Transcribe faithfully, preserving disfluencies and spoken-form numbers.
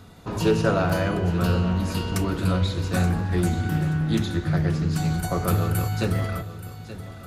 接下来我们一起度过这段时间，可以一直开开心心、快快乐乐、健健康康。